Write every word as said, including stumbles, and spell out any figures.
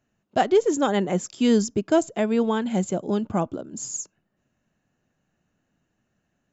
But this is not an excuse because everyone has their own problems.